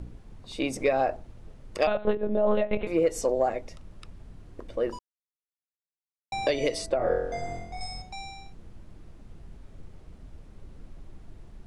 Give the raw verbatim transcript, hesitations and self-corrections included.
She's got. Uh, leave a melody. I think if you hit select, it plays. Oh, you hit start.